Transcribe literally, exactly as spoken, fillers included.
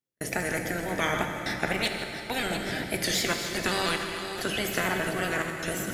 state leggendo come papa, la prima e ci usciva su Instagram di quello che era successo.